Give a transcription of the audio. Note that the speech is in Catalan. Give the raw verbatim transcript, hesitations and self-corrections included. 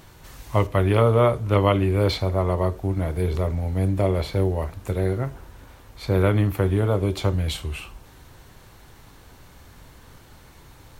El període de validesa de la vacuna des del moment de la seua entrega serà inferior a dotze mesos.